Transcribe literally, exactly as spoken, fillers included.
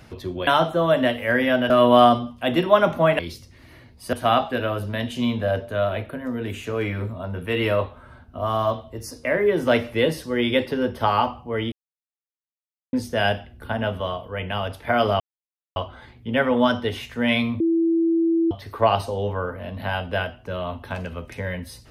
to wait out though in that area. So um, I did want to point out so top that I was mentioning that uh, I couldn't really show you on the video. Uh, it's areas like this where you get to the top where you that kind of uh, right now it's parallel. You never want the string to cross over and have that uh, kind of appearance.